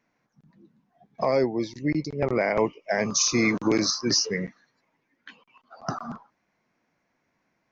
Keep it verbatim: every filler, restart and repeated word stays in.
I was reading aloud and she was listening.